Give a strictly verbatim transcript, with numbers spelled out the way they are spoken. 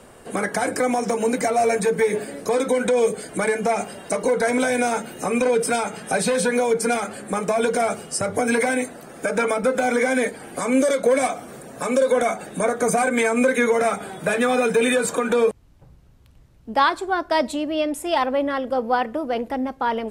మన కార్యక్రమాలతో ముందుకెళ్లాలని చెప్పి కోరుకుంటూ మరి ఇంత తక్కువ టైంలో అయినా అందరూ వచ్చిన అశేషంగా వచ్చిన మన తాలూకా సర్పంచ్లు గాని పెద్ద మద్దతుదారులు గాని అందరూ కూడా అందరూ కూడా మరొకసారి మీ అందరికీ కూడా ధన్యవాదాలు తెలియజేసుకుంటూ గాజువాక జీవీఎంసీ అరవై నాలుగవ వార్డు వెంకన్నపాలెం